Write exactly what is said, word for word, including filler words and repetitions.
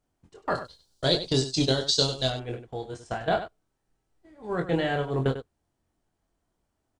dark, right? Because it's too dark. So now I'm going to pull this side up. And we're going to add a little bit